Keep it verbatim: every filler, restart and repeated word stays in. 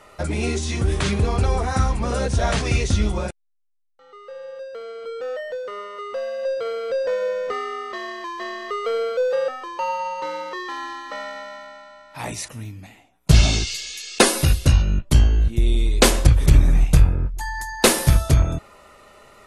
I miss you, you don't know how much I wish you were. Ice Cream Man.